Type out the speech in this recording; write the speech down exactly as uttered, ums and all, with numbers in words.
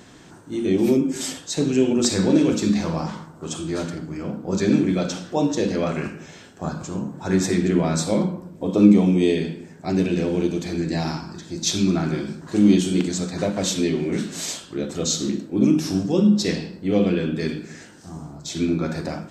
이 내용은 세부적으로 세 번에 걸친 대화로 전개가 되고요. 어제는 우리가 첫 번째 대화를 보았죠. 바리새인들이 와서 어떤 경우에 아내를 내어버려도 되느냐 이렇게 질문하는, 그리고 예수님께서 대답하신 내용을 우리가 들었습니다. 오늘은 두 번째 이와 관련된 어, 질문과 대답,